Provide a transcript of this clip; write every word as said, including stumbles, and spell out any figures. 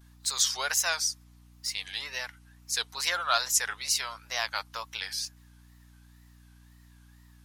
Sus fuerzas, sin líder, se pusieron al servicio de Agatocles.